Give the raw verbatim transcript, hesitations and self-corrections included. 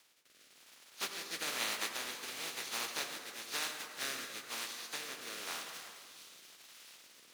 Successivamente tali strumenti sono stati utilizzati anche come sistema di allarme.